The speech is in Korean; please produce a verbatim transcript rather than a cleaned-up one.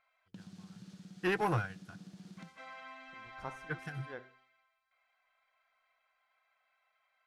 일본어야 일단. 가스 이렇게